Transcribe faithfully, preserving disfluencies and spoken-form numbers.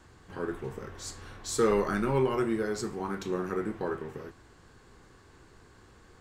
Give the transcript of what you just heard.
particle effects. So I know a lot of you guys have wanted to learn how to do particle effects.